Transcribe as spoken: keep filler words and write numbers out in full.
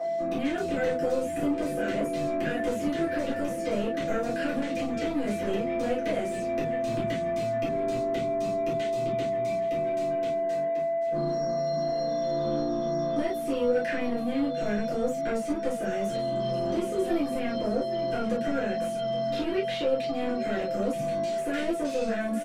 Nanoparticles synthesized at the supercritical state are recovered continuously like this. Let's see what kind of nanoparticles are synthesized. This is an example of the products. Cubic-shaped nanoparticles, size of around